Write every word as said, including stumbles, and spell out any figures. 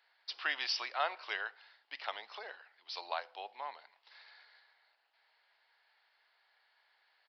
It's previously unclear, becoming clear. It was a light bulb moment.